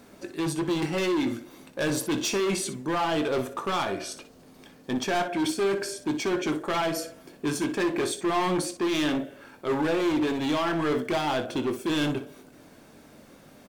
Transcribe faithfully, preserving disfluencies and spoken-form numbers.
is to behave as the chaste bride of Christ. In chapter six, the Church of Christ is to take a strong stand, arrayed in the armor of God, to defend